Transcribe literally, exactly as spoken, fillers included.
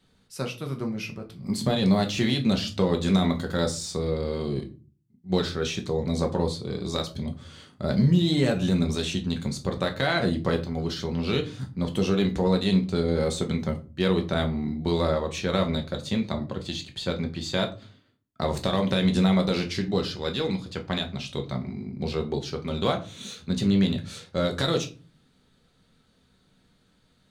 Саш, что ты думаешь об этом? Ну, смотри, ну очевидно, что Динамо как раз э, больше рассчитывал на запросы за спину э, медленным защитником Спартака, и поэтому вышел Нужи. Но в то же время по владению, особенно там, первый тайм, была вообще равная картина, там практически пятьдесят на пятьдесят. А во втором тайме Динамо даже чуть больше владел, ну хотя понятно, что там уже был счет ноль два, но тем не менее. Э, короче,